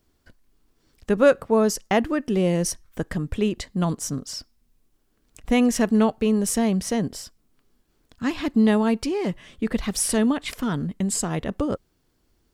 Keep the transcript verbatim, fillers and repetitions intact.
The book was Edward Lear's The Complete Nonsense. Things have not been the same since. I had no idea you could have so much fun inside a book.